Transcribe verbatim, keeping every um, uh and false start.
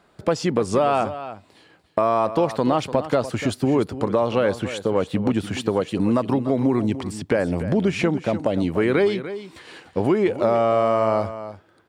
Спасибо за а, то, что наш подкаст существует, продолжает существовать и будет существовать на другом уровне принципиально в будущем, компании Вэйрэй. Вы... А,